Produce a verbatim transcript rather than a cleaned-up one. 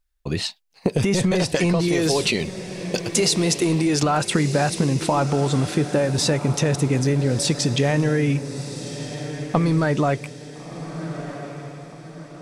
Well, this dismissed India's fortune. dismissed India's last three batsmen in five balls on the fifth day of the second test against India on sixth of January. I mean, mate, like,